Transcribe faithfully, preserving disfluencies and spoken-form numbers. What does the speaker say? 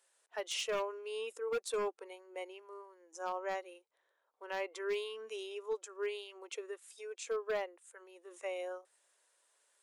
had shown me through its opening many moons already, when I dreamed the evil dream which of the future rent for me the veil.